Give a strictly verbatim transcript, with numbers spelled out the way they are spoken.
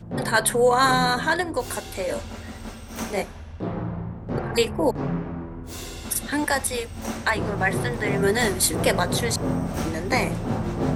다 좋아하는 것 같아요. 네. 그리고 한 가지 아 이걸 말씀드리면은 쉽게 맞출 수 있는데